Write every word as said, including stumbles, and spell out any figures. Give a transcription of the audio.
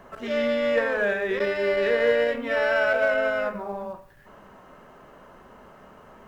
Tije